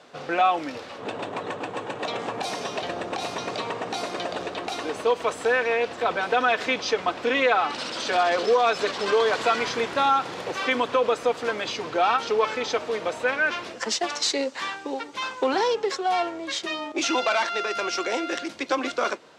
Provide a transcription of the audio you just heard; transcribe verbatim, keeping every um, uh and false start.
בלאומי. בסוף הסרט, הבן אדם היחיד שמטריע שהאירוע הזה כולו יצא משליטה, הופכים אותו בסוף למשוגע, שהוא הכי שפוי בסרט. חשבתי שאולי בכלל מישהו... מישהו ברח מבית המשוגעים והחליט פתאום לפתוח...